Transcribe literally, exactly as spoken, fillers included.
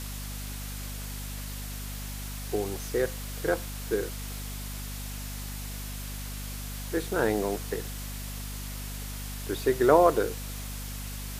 Hon ser trött ut. Lyssna en gång till. Du ser glad ut.